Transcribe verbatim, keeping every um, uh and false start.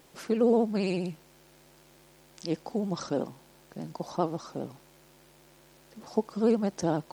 אפילו מיקום אחר, כן, כוכב אחר. אתם חוקרים את